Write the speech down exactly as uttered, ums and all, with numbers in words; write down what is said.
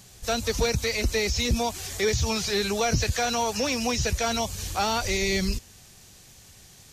Bastante fuerte este sismo, es un lugar cercano, muy muy cercano a... Eh,